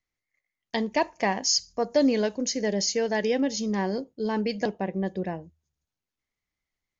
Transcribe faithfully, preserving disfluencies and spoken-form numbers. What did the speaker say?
En cap cas pot tenir la consideració d'àrea marginal l'àmbit del parc natural.